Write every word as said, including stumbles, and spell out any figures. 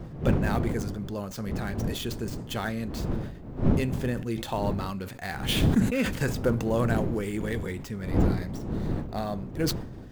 but now because it's been blown so many times, it's just this giant, infinitely tall mound of ash that's been blown out way, way, way too many times. Um, it was